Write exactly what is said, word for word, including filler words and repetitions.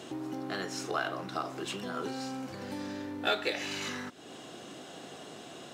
And it's flat on top, as you notice. Okay.